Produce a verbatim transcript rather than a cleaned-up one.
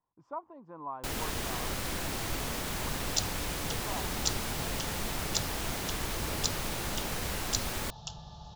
Some things in life work out.